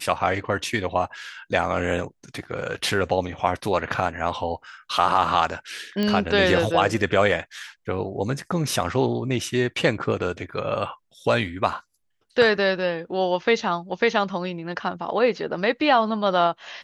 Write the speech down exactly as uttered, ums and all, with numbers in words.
小孩一块去的话，两个人这个吃着爆米花坐着看，然后哈哈哈的看着那些滑稽的表演，就我们更享受那些片刻的这个欢愉吧。对对对，我我非常我非常同意您的看法，我也觉得没必要那么的